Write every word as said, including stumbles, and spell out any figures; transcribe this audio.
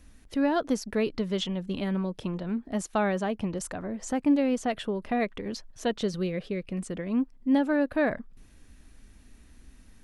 Throughout this great division of the animal kingdom, as far as I can discover, secondary sexual characters, such as we are here considering, never occur.